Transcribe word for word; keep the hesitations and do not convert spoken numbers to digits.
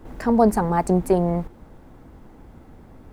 ข้างบนสั่งมาจริงๆ